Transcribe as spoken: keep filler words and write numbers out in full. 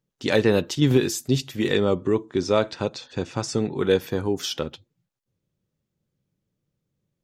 Die Alternative ist nicht, wie Elmar Brok gesagt hat, Verfassung oder Verhofstadt.